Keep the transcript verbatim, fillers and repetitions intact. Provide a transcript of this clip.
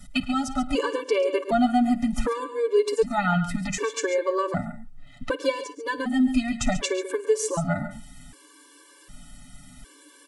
It was but the other day that one of them had been thrown rudely to the ground through the treachery of a lover. But yet none of them feared treachery from this lover.